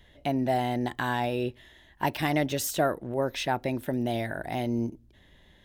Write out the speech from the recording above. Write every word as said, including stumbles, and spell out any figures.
And then I I kind of just start workshopping from there. And